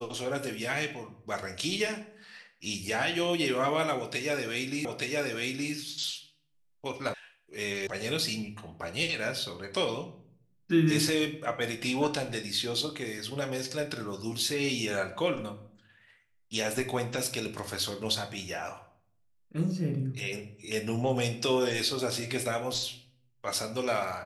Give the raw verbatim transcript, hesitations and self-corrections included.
dos horas de viaje por Barranquilla y ya yo llevaba la botella de Bailey, botella de Baileys por la eh, compañeros y compañeras, sobre todo. Sí, sí. Ese aperitivo tan delicioso que es una mezcla entre lo dulce y el alcohol, ¿no? Y haz de cuentas que el profesor nos ha pillado. En serio. En, en un momento de esos así que estábamos pasando la,